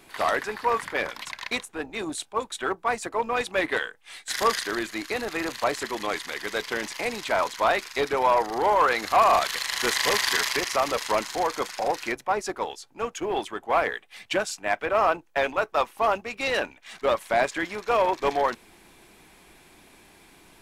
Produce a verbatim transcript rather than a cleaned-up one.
cards, and clothespins. It's the new Spokester Bicycle Noisemaker. Spokester is the innovative bicycle noisemaker that turns any child's bike into a roaring hog. The Spokester fits on the front fork of all kids' bicycles. No tools required. Just snap it on and let the fun begin. The faster you go, the more